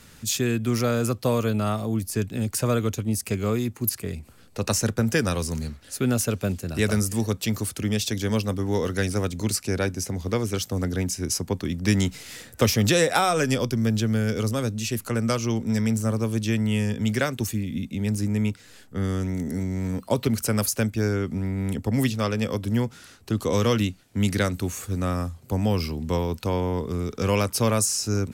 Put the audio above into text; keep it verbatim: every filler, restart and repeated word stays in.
duże zatory na ulicy Ksawerego Czernińskiego i Puckiej. To ta serpentyna, rozumiem. Słynna serpentyna. Jeden tak. z dwóch odcinków w Trójmieście, gdzie można by było organizować górskie rajdy samochodowe, zresztą na granicy Sopotu i Gdyni to się dzieje, ale nie o tym będziemy rozmawiać. Dzisiaj w kalendarzu Międzynarodowy Dzień Migrantów i, i, i między innymi um, o tym chcę na wstępie um, pomówić, no ale nie o dniu, tylko o roli migrantów na Pomorzu, bo to y, rola coraz